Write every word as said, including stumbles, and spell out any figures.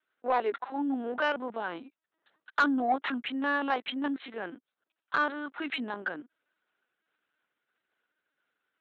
वालेटखौ न'आव गारबोबाय। आं न'आव थांफिनना लायफिननांसिगोन आरो फैफिननांगोन।